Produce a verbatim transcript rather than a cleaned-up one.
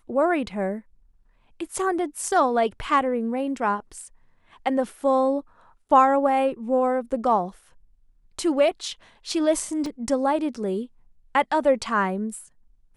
worried her. It sounded so like pattering raindrops and the full, faraway roar of the Gulf, to which she listened delightedly at other times.